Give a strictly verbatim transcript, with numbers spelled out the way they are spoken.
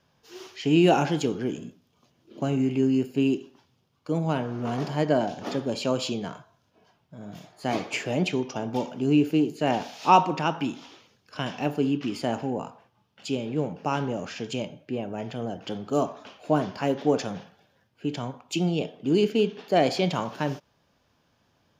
十一月二十九日，关于刘亦菲更换卵胎的这个消息呢，嗯，在全球传播。刘亦菲在阿布扎比看 F 一 比赛后啊，仅用八秒时间便完成了整个换胎过程，非常惊艳。刘亦菲在现场看